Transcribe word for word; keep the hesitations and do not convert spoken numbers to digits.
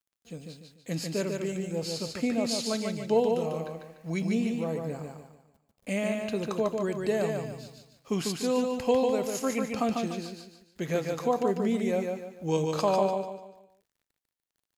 instead of being the subpoena-slinging bulldog we need right now, and to the corporate dens, who still pull their friggin' punches because the corporate media will call